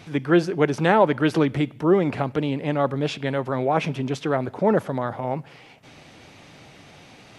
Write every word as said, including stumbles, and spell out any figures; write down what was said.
the Grizz- what is now the Grizzly Peak Brewing Company in Ann Arbor, Michigan, over in Washington, just around the corner from our home.